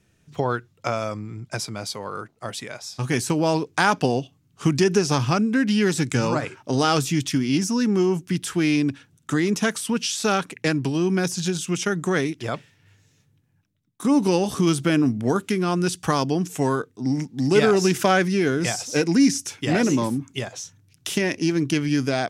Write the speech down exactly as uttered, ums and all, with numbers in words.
port um, S M S or R C S. Okay, so while Apple, who did this one hundred years ago, right. allows you to easily move between green texts, which suck, and blue messages, which are great. Yep. Google, who has been working on this problem for l- literally yes. five years, yes. at least yes. minimum, yes. can't even give you that